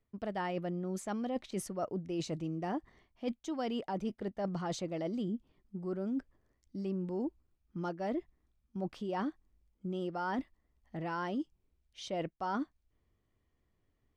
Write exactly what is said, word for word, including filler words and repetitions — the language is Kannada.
ಸಂಪ್ರದಾಯವನ್ನು ಸಂರಕ್ಷಿಸುವ ಉದ್ದೇಶದಿಂದ ಹೆಚ್ಚುವರಿ ಅಧಿಕೃತ ಭಾಷೆಗಳಲ್ಲಿ ಗುರುಂಗ್, ಲಿಂಬು, ಮಗರ್, ಮುಖಿಯಾ, ನೇವಾರ್, ರಾಯ್, ಶೆರ್ಪಾ,